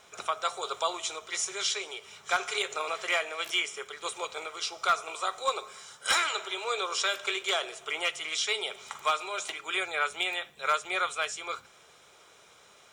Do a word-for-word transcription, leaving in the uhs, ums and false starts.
от дохода, полученного при совершении конкретного нотариального действия, предусмотренного вышеуказанным законом, напрямую нарушают коллегиальность принятия решения, возможность регулирования размера, размера вносимых